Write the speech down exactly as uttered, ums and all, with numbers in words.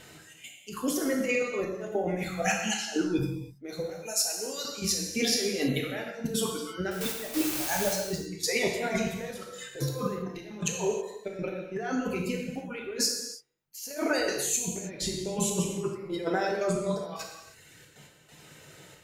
Y justamente ellos lo ven como mejorar la salud, mejorar la salud y sentirse bien. Y realmente eso, pues, no es mejorar la salud y sentirse bien. ¿Quién quiere eso? Pues todos lo imaginamos yo, pero en realidad lo que quiere el público es ser súper exitosos, multimillonarios, no trabajar.